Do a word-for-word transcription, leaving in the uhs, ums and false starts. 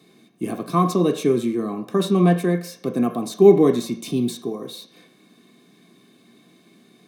You have a console that shows you your own personal metrics, but then up on scoreboard, you see team scores.